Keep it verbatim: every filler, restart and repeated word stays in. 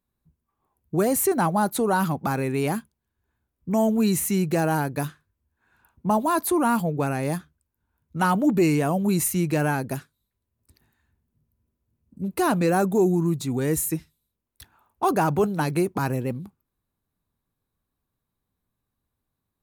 wee sị na nwa atụrụ ahụ kparịrị ya n'ọnwa isii gara aga, ma nwa atụrụ ahụ gwara ya na amụbeghị ya ọnwa isii gara aga. Nke a mere agụ owuru ji wee sị, ọ ga-abụ nna gị kparịrị m.